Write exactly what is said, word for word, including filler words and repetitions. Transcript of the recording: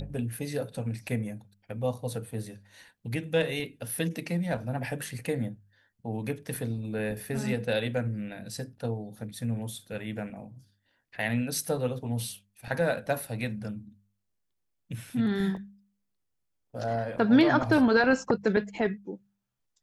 بحب الفيزياء اكتر من الكيمياء، كنت بحبها خالص الفيزياء. وجيت بقى ايه قفلت كيمياء لان انا ما بحبش الكيمياء. وجبت في الفيزياء مم. تقريبا ستة وخمسين ونص تقريبا، او يعني ستة درجات ونص في حاجة تافهة جدا. مم. طب مين فالموضوع أكتر محزن. مدرس كنت بتحبه؟